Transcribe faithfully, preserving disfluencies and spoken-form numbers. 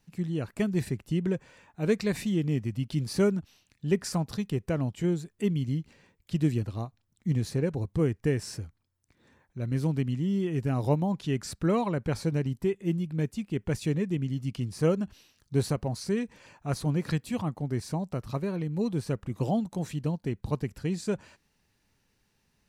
particulière qu'indéfectible avec la fille aînée des Dickinson, l'excentrique et talentueuse Emily, qui deviendra une célèbre poétesse. La maison d'Emily est un roman qui explore la personnalité énigmatique et passionnée d'Emily Dickinson, de sa pensée à son écriture incandescente à travers les mots de sa plus grande confidente et protectrice,